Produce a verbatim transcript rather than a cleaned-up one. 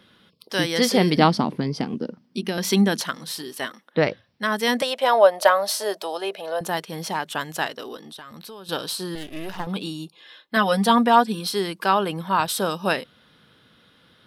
对，也是之前比较少分享的一个新的尝试这样。对，那今天第一篇文章是独立评论在天下转载的文章，作者是于红怡，那文章标题是高龄化社会